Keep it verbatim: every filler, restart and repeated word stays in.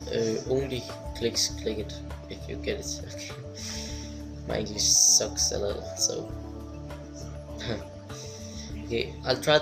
Uh, only clicks click it if you get it. Okay. My English sucks a little, so okay, I'll try